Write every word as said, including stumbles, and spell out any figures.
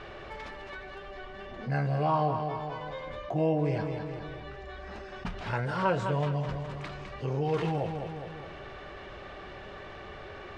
Nandalao Kovia, a nas dono rodo.